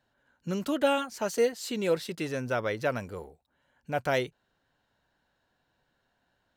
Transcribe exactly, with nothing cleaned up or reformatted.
नोंथ' दा सासे सिनियर सिटिजेन जाबाय जानांगौ, नाथाय